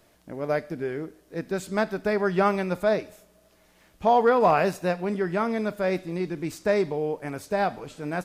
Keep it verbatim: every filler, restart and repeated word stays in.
and would like to do. It just meant that they were young in the faith. Paul realized that when you're young in the faith, you need to be stable and established, and that's